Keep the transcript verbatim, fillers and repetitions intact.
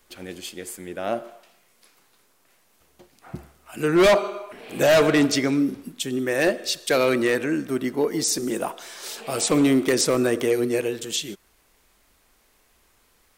전해주시겠습니다. 할렐루야. 네, 우린 지금 주님의 십자가 은혜를 누리고 있습니다. 성령님께서 내게 은혜를 주시고